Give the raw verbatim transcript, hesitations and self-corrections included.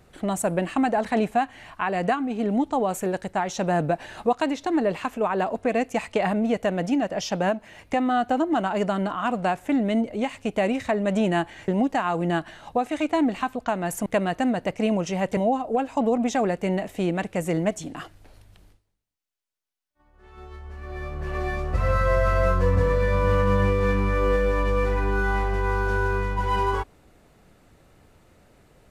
ناصر بن حمد آل خليفة على دعمه المتواصل لقطاع الشباب. وقد اشتمل الحفل على أوبريت يحكي أهمية مدينة الشباب، كما تضمن أيضا عرض فيلم يحكي تاريخ المدينة المتعاونة. وفي ختام الحفل قام كما تم تكريم الجهات والحضور بجولة في مركز المدينة.